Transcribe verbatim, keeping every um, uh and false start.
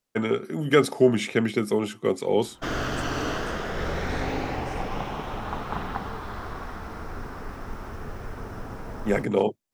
Eine irgendwie ganz komisch, ich kenne mich da jetzt auch nicht so ganz aus. Ja, genau.